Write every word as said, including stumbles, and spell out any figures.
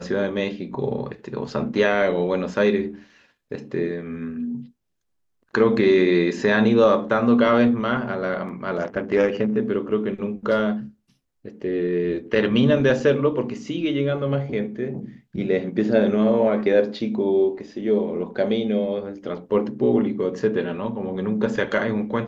Ciudad de México, este, o Santiago, o Buenos Aires, este, mm, creo que se han ido adaptando cada vez más a la, a la cantidad de gente, pero creo que nunca este, terminan de hacerlo porque sigue llegando más gente y les empieza de nuevo a quedar chico, qué sé yo, los caminos, el transporte público, etcétera, ¿no? Como que nunca se acaba, es un cuento